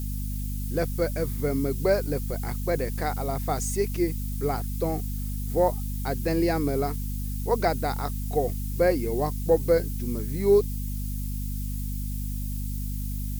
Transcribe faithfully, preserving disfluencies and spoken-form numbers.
Le ƒe eve megbe le ƒe akpe ɖeka alafa asieke blaatɔ̃ vɔ adelia me la, wogada akɔ be yewoakpɔ be dumeviwo